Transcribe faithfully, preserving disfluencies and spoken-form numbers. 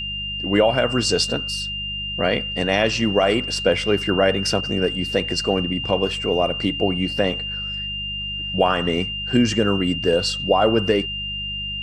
we all have resistance, right? And as you write, especially if you're writing something that you think is going to be published to a lot of people, you think, why me? Who's going to read this? Why would they